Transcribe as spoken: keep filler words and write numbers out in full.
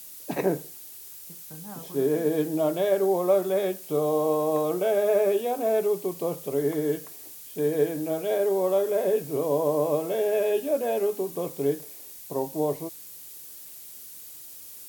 Sinna nerulla leittole ja neru tutostrit. Sinna nerulla leittole ja neru tutostrit.